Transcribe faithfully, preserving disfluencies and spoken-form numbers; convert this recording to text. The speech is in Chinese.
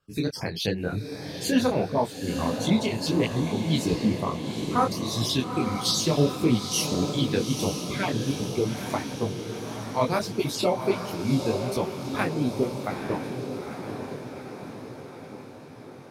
这个产生的。事实上我告诉你啊，极简之美很有意思的地方，它其实是对于消费主义的一种叛逆跟反动。好、哦，它是对消费主义的一种叛逆跟反动。